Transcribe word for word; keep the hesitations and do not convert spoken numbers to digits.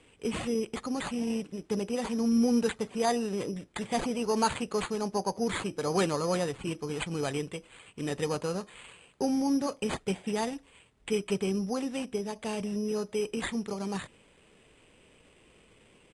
Es, es como si te metieras en un mundo especial, quizás si digo mágico suena un poco cursi, pero bueno, lo voy a decir porque yo soy muy valiente y me atrevo a todo. Un mundo especial que, que te envuelve y te da cariño, te, es un programa